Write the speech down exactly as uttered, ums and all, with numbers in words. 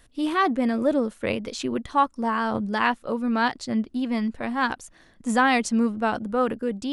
He had been a little afraid that she would talk loud, laugh overmuch, and even, perhaps, desire to move about the boat a good deal.